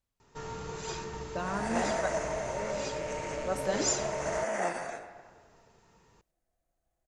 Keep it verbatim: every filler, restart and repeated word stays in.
Dann. Was denn?